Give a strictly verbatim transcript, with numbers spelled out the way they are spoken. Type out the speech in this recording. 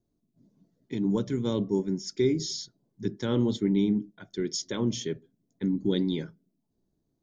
In Waterval-Boven's case, the town was renamed after its township, Emgwenya.